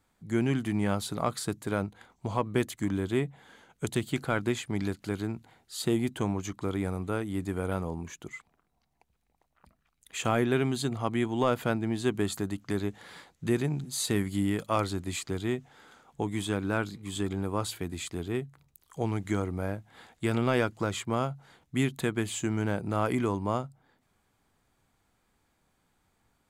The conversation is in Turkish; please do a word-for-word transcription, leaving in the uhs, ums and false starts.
gönül dünyasını aksettiren muhabbet gülleri, öteki kardeş milletlerin sevgi tomurcukları yanında yediveren olmuştur. Şairlerimizin Habibullah Efendimiz'e besledikleri derin sevgiyi arz edişleri, o güzeller güzelini vasfedişleri, onu görme, yanına yaklaşma, bir tebessümüne nail olma,